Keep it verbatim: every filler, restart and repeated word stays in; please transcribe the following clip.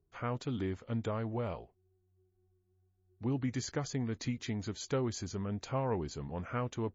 How to Live and Die Well. We'll be discussing the teachings of Stoicism and Taoism on how to